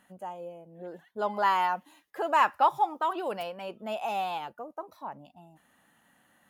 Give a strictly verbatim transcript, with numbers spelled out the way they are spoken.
ใจเย็น ล โรงแรม คือแบบก็คงต้องอยู่ใน ใน ในแอร์อะ ก็ต้องขอในแอร์